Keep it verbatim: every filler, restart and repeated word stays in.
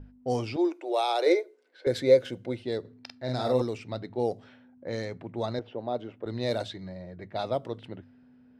ο Ζουλ του Άρη, θέση έξι που είχε ένα ρόλο σημαντικό ε, που του ανέθεσε ο Μάτζιος Πρεμιέρας είναι δεκάδα, πρώτη συμμετοχή